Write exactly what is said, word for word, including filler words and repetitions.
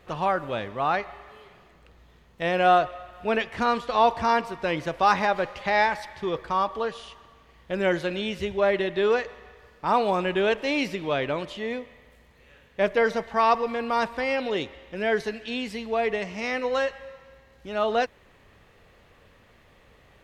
the hard way, right? And uh, when it comes to all kinds of things, if I have a task to accomplish and there's an easy way to do it, I want to do it the easy way, don't you? If there's a problem in my family and there's an easy way to handle it, you know, let